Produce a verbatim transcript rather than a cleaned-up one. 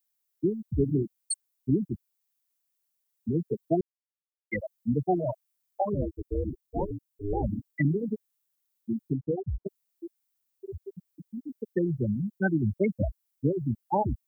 This is this is this is the the whole all of the day one and then you can go the things that you not even think of. There's the all